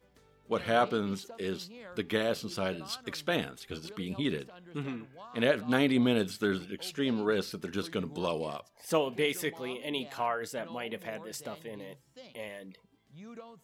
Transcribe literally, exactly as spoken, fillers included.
what happens is the gas inside it expands because it's being heated. Mm-hmm. And at ninety minutes, there's an extreme risk that they're just going to blow up. So basically, any cars that might have had this stuff in it and